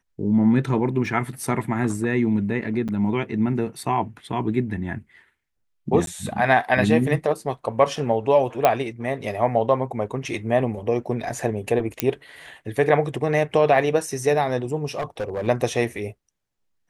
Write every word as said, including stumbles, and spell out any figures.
ومامتها برضو مش عارفه تتصرف معاها ازاي، ومتضايقه جدا. موضوع الادمان ده صعب صعب جدا يعني. يعني بص، انا انا شايف ان فاهمني؟ انت بس ما تكبرش الموضوع وتقول عليه ادمان. يعني هو الموضوع ممكن ما يكونش ادمان، والموضوع يكون اسهل من كده بكتير. الفكره ممكن تكون ان هي بتقعد عليه بس زياده عن اللزوم، مش اكتر. ولا انت شايف ايه؟